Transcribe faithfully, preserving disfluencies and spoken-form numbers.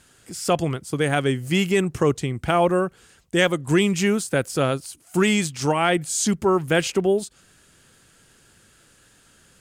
supplement. So they have a vegan protein powder. They have a green juice that's uh, freeze-dried super vegetables.